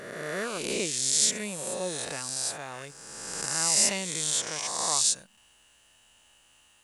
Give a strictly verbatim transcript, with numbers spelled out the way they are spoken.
A stream flows down this valley, and in stretch across it.